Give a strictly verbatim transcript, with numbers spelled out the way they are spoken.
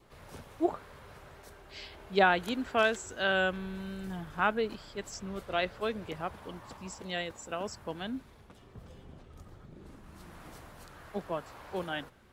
Huch. Ja, jedenfalls ähm, habe ich jetzt nur drei Folgen gehabt und die sind ja jetzt rauskommen. Oh Gott, oh nein.